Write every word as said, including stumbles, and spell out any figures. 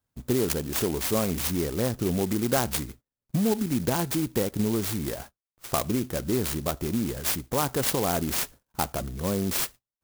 Empresa de soluções de eletromobilidade, mobilidade e tecnologia. Fabrica desde baterias e placas solares a caminhões,